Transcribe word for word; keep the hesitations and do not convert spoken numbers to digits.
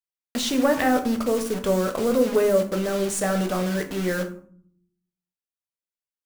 As she went out and closed the door, a little wail from Nellie sounded on her ear.